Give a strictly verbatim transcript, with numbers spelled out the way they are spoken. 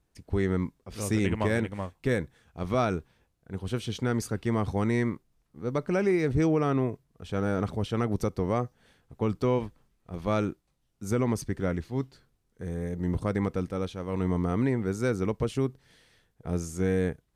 הסיכויים הם אפסיים, לא, כן? נגמר. כן, אבל אני חושב ששני המשחקים האחרונים, ובכללי הבהירו לנו, השנה, אנחנו השנה קבוצה טובה, הכל טוב, אבל זה לא מספיק לאליפות, במיוחד עם הטלטלה שעברנו עם המאמנים, וזה, זה לא פשוט, אז